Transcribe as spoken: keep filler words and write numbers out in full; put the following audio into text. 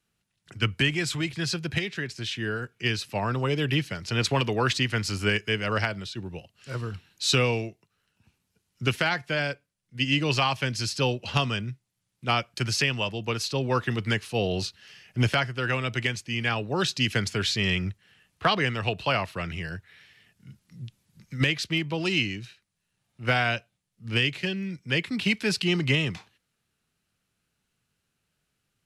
the biggest weakness of the Patriots this year is far and away their defense. And it's one of the worst defenses they, they've ever had in a Super Bowl. Ever. So the fact that the Eagles offense is still humming, not to the same level, but it's still working with Nick Foles, and the fact that they're going up against the now worst defense they're seeing, probably in their whole playoff run here, makes me believe that they can they can keep this game a game.